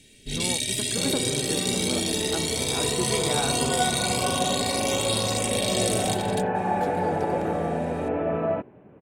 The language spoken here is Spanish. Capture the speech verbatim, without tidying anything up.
No, esa, creo que esa tecnología es muy nueva. A, a ver, yo que ya... Creo que no me tocó, pero...